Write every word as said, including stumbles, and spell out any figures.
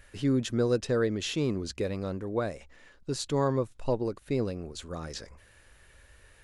The huge military machine was getting underway. The storm of public feeling was rising.